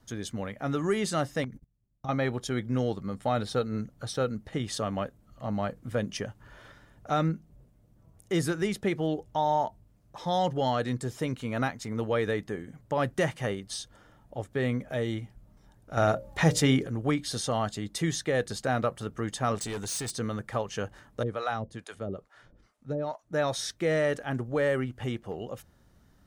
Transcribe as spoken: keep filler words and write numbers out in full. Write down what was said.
to this morning. And the reason I think I'm able to ignore them and find a certain a certain peace I might I might venture um, is that these people are hardwired into thinking and acting the way they do by decades of being a uh, petty and weak society, too scared to stand up to the brutality of the system and the culture they've allowed to develop. They are they are scared and wary people of